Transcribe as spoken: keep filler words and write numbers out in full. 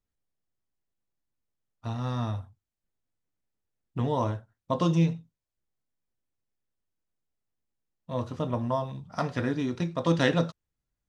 À, đúng rồi. Và tôi nghĩ ờ, cái phần lòng non ăn cái đấy thì thích, và tôi thấy là